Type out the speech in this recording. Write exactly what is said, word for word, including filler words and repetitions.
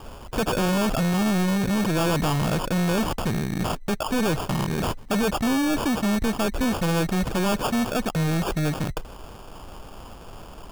such as among Individual Alabama and most cities, the citizens of its numerous and sanctified preserved collections of Irish music.